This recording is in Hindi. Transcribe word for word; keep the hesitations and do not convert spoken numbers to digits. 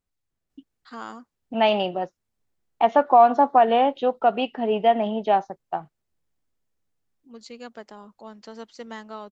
हाँ। नहीं नहीं, बस। ऐसा कौन सा फल है जो कभी खरीदा नहीं जा सकता? मुझे क्या पता कौन सा सबसे महंगा